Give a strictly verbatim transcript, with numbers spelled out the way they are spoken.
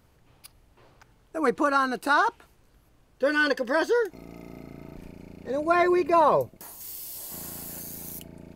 Then we put on the top, turn on the compressor, and away we go.